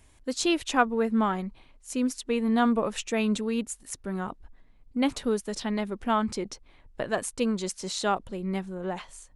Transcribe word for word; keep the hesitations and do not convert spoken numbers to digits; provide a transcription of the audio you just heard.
The chief trouble with mine seems to be the number of strange weeds that spring up, nettles that I never planted, but that sting just as sharply nevertheless.